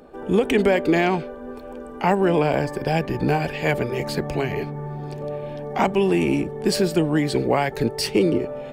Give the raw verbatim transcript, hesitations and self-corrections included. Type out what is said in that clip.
Looking back now, I realized that I did not have an exit plan. I believe this is the reason why I continue